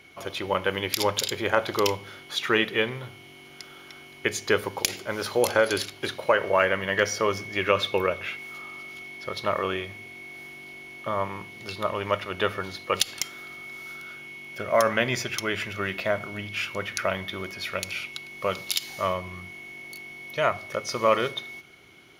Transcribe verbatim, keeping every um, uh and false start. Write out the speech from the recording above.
that you want. I mean, if you want to, if you had to go straight in, it's difficult. And this whole head is, is quite wide. I mean, I guess so is the adjustable wrench. So it's not really, um, there's not really much of a difference, but there are many situations where you can't reach what you're trying to with this wrench. But um, yeah, that's about it.